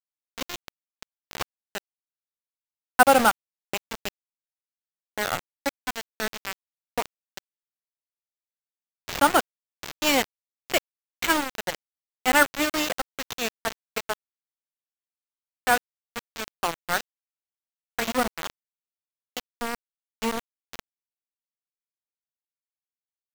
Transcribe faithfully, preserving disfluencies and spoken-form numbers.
How about a month? Some of them, and I really appreciate that. Are you a